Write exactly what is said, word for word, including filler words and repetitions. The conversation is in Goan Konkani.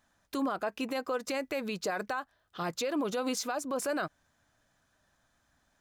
तूं म्हाका कितें करचें तें विचारता हाचेर म्हजो विस्वास बसना.